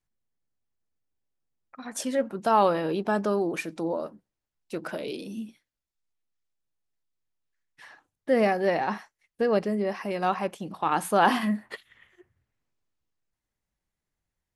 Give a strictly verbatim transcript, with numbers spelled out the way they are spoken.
啊，其实不到诶，我一般都五十多就可以。对呀，对呀，所以我真觉得海底捞还挺划算。